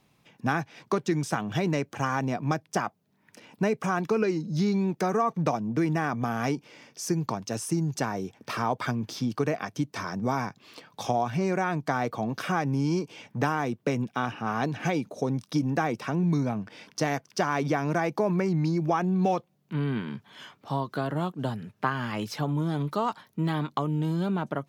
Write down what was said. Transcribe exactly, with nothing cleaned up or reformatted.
นะก็จึงสั่งให้นายพรานเนี่ยมาจับนายพรานก็เลยยิงกระรอกด่อนด้วยหน้าไม้ซึ่งก่อนจะสิ้นใจท้าวพังคีก็ได้อธิษฐานว่าขอให้ร่างกายของข้านี้ได้เป็นอาหารให้คนกินได้ทั้งเมืองแจกจ่ายอย่างไรก็ไม่มีวันหมดอืมพอกระรอกด่อนตายชาวเมืองก็นำเอาเนื้อมาประ